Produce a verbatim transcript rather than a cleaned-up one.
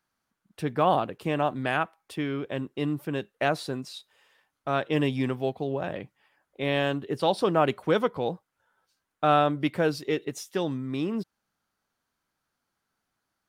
to God. It cannot map to an infinite essence uh, in a univocal way. And it's also not equivocal um, because it, it still means